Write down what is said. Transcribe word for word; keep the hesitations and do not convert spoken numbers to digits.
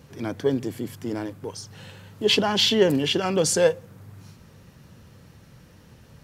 in a twenty fifteen and it bust. You shouldn't shame, you shouldn't just say,